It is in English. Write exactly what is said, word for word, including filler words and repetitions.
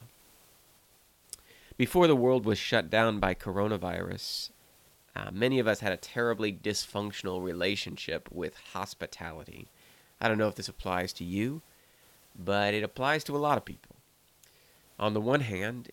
Before the world was shut down by coronavirus, uh, many of us had a terribly dysfunctional relationship with hospitality. I don't know if this applies to you, but it applies to a lot of people. On the one hand,